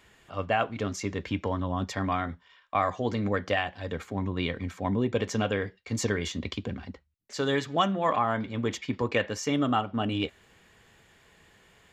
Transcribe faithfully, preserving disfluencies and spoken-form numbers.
of that. We don't see that people in the long-term arm are holding more debt, either formally or informally, but it's another consideration to keep in mind. So there's one more arm in which people get the same amount of money